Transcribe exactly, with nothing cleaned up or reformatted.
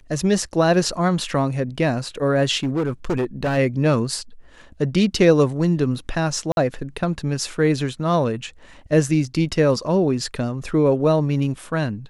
As Miss Gladys Armstrong had guessed, or as she would have put it, diagnosed, a detail of Wyndham's past life had come to Miss Fraser's knowledge, as these details always come through a well-meaning friend.